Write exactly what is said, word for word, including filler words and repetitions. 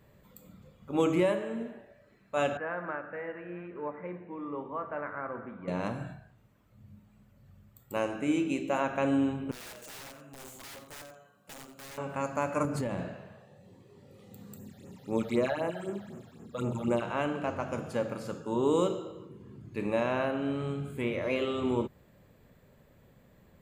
Kemudian pada materi uhibbul lughatal arabiyyah nanti kita akan tentang kata kerja, kemudian penggunaan kata kerja tersebut dengan fi'il mudhari